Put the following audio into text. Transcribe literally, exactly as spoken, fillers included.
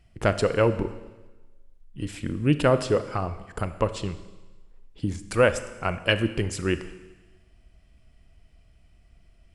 It's at your elbow. If you reach out your arm, you can touch him. He's dressed and everything's ready.